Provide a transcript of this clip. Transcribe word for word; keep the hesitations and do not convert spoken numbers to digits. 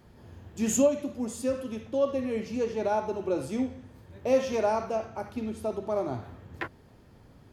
dezoito por cento de toda a energia gerada no Brasil é gerada aqui no estado do Paraná.